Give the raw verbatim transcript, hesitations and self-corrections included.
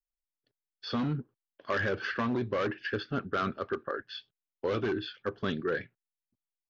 Some are have strongly barred chestnut-brown upperparts, while others are plain grey.